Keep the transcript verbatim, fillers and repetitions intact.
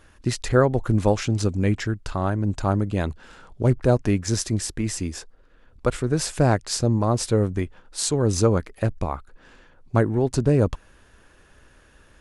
These terrible convulsions of nature, time and time again, wiped out the existing species. But for this fact, some monster of the Saurozoic epoch might rule today up